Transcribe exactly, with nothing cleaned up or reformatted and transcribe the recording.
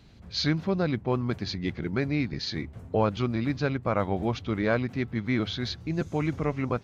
Σύμφωνα λοιπόν με τη συγκεκριμένη είδηση, ο Αντζουνιλίτζαλη, παραγωγός του reality επιβίωσης, είναι πολύ προβληματικός.